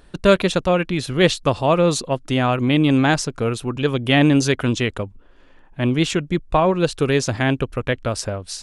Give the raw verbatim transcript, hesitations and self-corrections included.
The Turkish authorities wished the horrors of the Armenian massacres would live again in Zikr and Jacob, and we should be powerless to raise a hand to protect ourselves.